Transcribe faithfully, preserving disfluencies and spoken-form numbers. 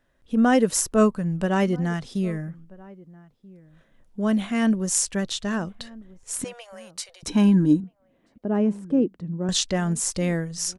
He might have spoken, but I did not hear. One hand was stretched out, seemingly to detain me, but I escaped and rushed downstairs.